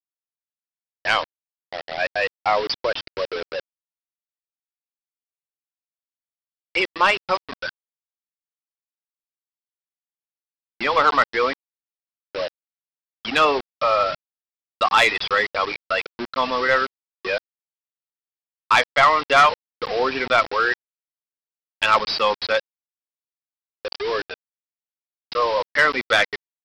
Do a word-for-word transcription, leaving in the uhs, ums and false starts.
Now, I, I always question whether that it might come from that. You know what hurt my feelings? What? You know, uh, the itis, right? How we like food coma or whatever. Yeah. I found out the origin of that word, and I was so upset. That's the origin. So apparently, back in